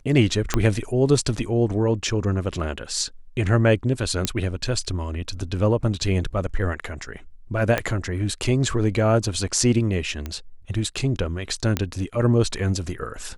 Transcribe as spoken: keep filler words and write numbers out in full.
In Egypt, we have the oldest of the Old World children of Atlantis. In her magnificence, we have a testimony to the development attained by the parent country, by that country whose kings were the gods of succeeding nations, and whose kingdom extended to the uttermost ends of the earth.